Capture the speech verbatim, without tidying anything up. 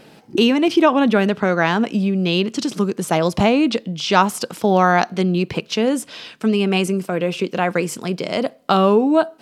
Even if you don't want to join the program, you need to just look at the sales page just for the new pictures from the amazing photo shoot that I recently did. Oh